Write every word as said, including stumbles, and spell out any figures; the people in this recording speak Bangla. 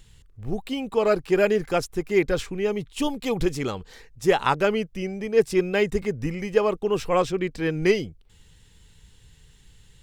বুকিং করার কেরানির কাছ থেকে এটা শুনে আমি চমকে উঠেছিলাম যে আগামী তিন দিনে চেন্নাই থেকে দিল্লি যাওয়ার কোনও সরাসরি ট্রেন নেই!